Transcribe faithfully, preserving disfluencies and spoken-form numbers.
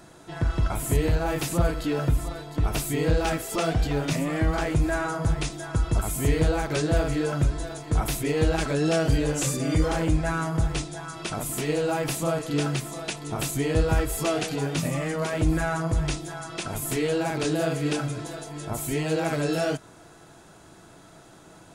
I feel like fuck you, I feel like fuck you, and right now, I feel like I love you, I feel like I love you, see right now, I feel like fuck you, I feel like fuck you, and right now, I feel like I love you, I feel like I love you.